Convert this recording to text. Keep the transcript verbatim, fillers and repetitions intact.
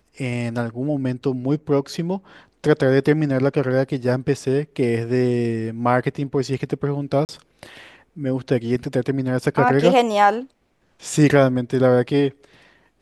En algún momento muy próximo tratar de terminar la carrera que ya empecé, que es de marketing, por si es que te preguntas. Me gustaría intentar terminar esa Ah, qué carrera. genial. Sí, realmente, la verdad que